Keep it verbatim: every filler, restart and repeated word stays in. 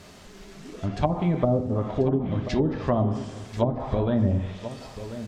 I'm talking about a recording of George Crumb's Vox Balene.